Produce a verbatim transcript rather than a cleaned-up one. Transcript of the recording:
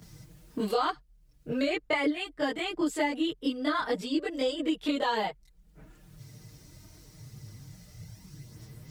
वाह्! में पैह्लें कदें कुसै गी इन्ना अजीब नेईं दिक्खे दा ऐ!